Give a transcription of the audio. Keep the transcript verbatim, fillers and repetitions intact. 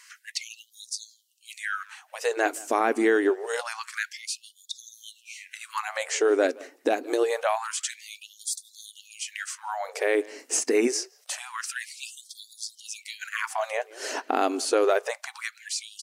Within that five year, you're really looking at possible. And you want to make sure that that million dollars, two million dollars, three million dollars in your four oh one k stays two or three million dollars. It doesn't go in half on you. Um, so I think people get more serious